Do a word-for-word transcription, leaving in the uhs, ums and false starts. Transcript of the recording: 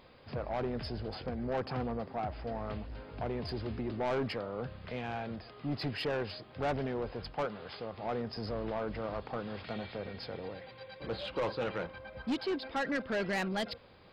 That audiences will spend more time on the platform, audiences would be larger, and YouTube shares revenue with its partners. So if audiences are larger, our partners benefit, and so do we. Mister Squirrel, Senator Friend. YouTube's partner program lets